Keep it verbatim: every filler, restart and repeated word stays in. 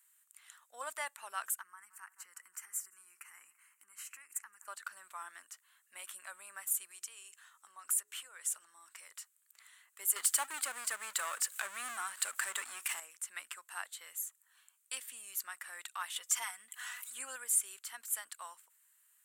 All of their products are manufactured and tested in the U K in a strict and methodical environment, making Arima C B D amongst the purest on the market. Visit w w w dot arima dot co dot u k to make your purchase. If you use my code Aisha ten, you will receive ten percent off